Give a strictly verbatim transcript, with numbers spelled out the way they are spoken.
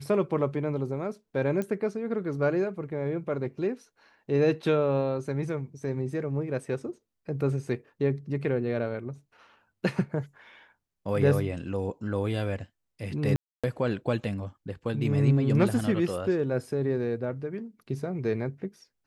solo por la opinión de los demás, pero en este caso yo creo que es válida porque me vi un par de clips y de hecho se me hizo, se me hicieron muy graciosos. Entonces sí, yo, yo quiero llegar a verlos. Oye, Des- oye, lo, lo voy a ver. Este, mm, ¿sabes cuál, cuál tengo? Después dime, dime y yo mm, me no las sé si anoto todas. viste la serie de Daredevil, quizá, de Netflix.